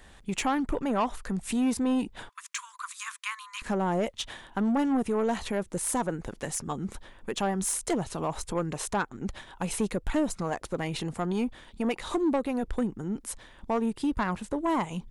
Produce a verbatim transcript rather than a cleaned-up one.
You try and put me off, confuse me with talk of Yevgeny Nikolaich, and when with your letter of the seventh of this month, which I am still at a loss to understand, I seek a personal explanation from you, you make humbugging appointments while you keep out of the way.